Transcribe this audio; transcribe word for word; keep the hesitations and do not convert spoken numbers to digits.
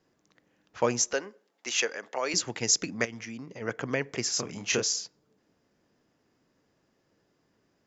For instance, they should have employees who can speak Mandarin and recommend places of interest.